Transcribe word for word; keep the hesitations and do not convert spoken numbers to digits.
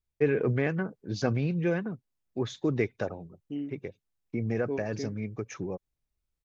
फिर मैं ना जमीन जो है ना उसको देखता रहूंगा, हम्म। ठीक है, कि मेरा पैर ओके। जमीन को छुआ,